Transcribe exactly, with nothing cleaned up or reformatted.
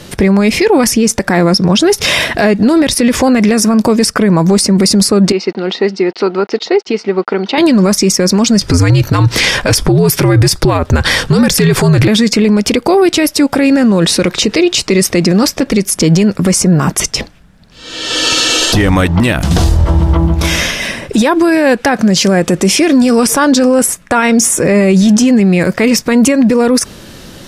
в прямой эфир, у вас есть такая возможность. Номер телефона для звонков из Крыма восемь восемьсот десять ноль шесть девятьсот двадцать шесть. Если вы крымчанин, у вас есть возможность позвонить нам с полуострова бесплатно. Номер телефона для жителей материковой части Украины ноль сорок четыре четыреста девяносто тридцать один восемнадцать. Тема дня. Я бы так начала этот эфир. Не Лос-Анджелес Таймс едиными. Корреспондент белорусской